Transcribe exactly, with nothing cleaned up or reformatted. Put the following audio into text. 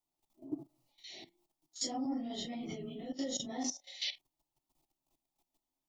Son unos veinte minutos más